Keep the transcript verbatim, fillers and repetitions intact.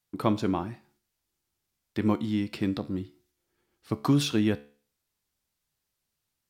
Kom til mig. Det må I ikke hindre dem i. For Guds rige er